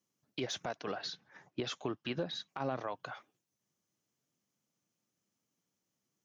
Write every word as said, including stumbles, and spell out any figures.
i espàtules, i esculpides a la roca.